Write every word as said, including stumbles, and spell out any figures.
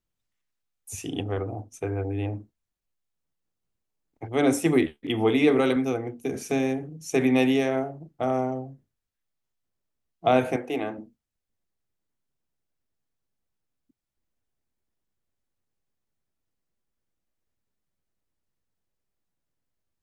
Sí, es verdad, se tendría. Bueno, sí, pues, y Bolivia probablemente también te- se, se alinearía a, a Argentina.